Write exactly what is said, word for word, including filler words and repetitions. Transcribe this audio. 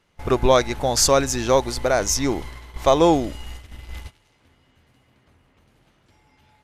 para o blog Consoles e Jogos Brasil. Falou!